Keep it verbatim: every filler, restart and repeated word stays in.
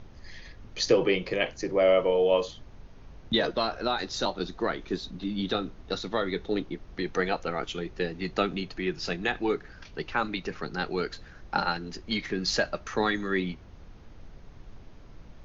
still being connected wherever I was. Yeah, that that itself is great, because you don't. That's a very good point you, you bring up there. Actually, you don't need to be in the same network. They can be different networks, and you can set a primary